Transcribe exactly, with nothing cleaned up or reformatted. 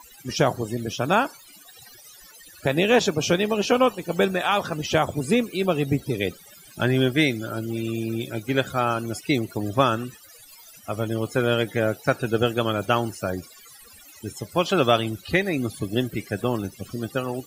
חמישה אחוזים בשנה. כנראה שבשנים הראשונות נקבל מעל חמישה אחוזים אם הריבית תרד. אני מבין, אני אגיד לך, אני מסכים כמובן, אבל אני רוצה לרגע קצת לדבר גם על הדאונסייד. בסופו של דבר, אם כן היינו סוגרים פיקדון לטווחים יותר ארוכים,